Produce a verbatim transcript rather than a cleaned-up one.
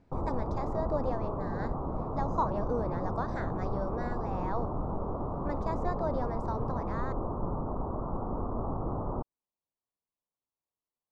แต่มันแค่เสื้อตัวเดียวเองนะแล้วของอย่างอื่นนะเราก็หามาเยอะมากแล้วมันแค่เสื้อตัวเดียวมันซ้อมต่อได้